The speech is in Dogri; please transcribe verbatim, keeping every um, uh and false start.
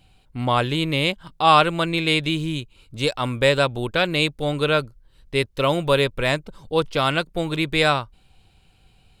माली ने हार मन्नी लेई दी ही जे अंबै दा बूह्‌टा नेईं पौंगरग ते त्र'ऊं ब'रें परैंत्त ओह् चानक पौंगरी पेआ।